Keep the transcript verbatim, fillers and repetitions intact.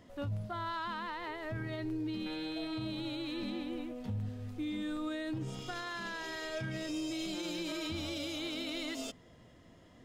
The fire in me, you inspire in me.